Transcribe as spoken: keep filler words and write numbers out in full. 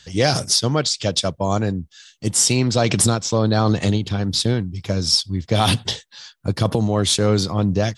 Yeah, so much to catch up on. And it seems like it's not slowing down anytime soon because we've got a couple more shows on deck